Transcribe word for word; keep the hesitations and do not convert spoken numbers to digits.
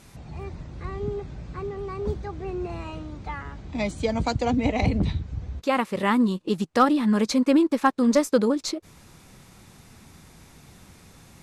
Hanno, hanno nanito merenda. Eh sì, hanno fatto la merenda. Chiara Ferragni e Vittoria hanno recentemente fatto un gesto dolce